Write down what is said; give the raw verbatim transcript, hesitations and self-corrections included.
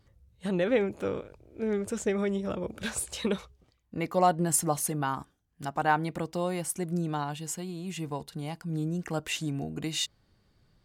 Já nevím, to nevím, co se jim honí hlavou prostě, no. Nikola dnes vlasy má. Napadá mě proto, jestli vnímá, že se její život nějak mění k lepšímu, když